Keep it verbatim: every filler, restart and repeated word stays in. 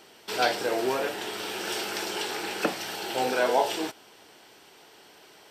Dagen tre år kommer det också.